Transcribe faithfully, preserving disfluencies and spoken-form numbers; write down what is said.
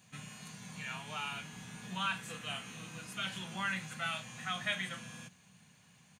you know, uh, lots of them with special warnings about how heavy the